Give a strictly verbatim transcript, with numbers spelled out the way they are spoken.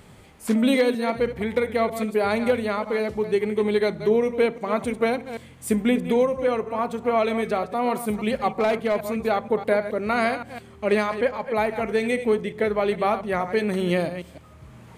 Simply guys यहाँ पे filter के ऑप्शन पे आएंगे और यहाँ पे आपको देखने को मिलेगा दो रुपये पाँच रुपये। सिंपली दो रुपये और पाँच रुपये वाले में जाता हूँ और सिंपली अप्लाई के ऑप्शन पे आपको टैप करना है और यहाँ पे अप्लाई कर देंगे, कोई दिक्कत वाली बात यहाँ पे नहीं है।